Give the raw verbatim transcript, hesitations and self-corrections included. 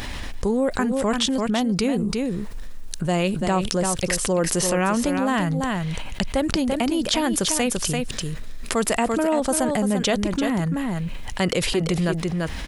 Poor, Poor unfortunate, unfortunate men do. Men do. They, they doubtless, doubtless explored, explored the surrounding, the surrounding land, land, attempting, attempting any chance, any of, chance safety. of safety. For the Admiral, For the Admiral was an energetic, was an energetic man, man, and if he and did, if not, he did not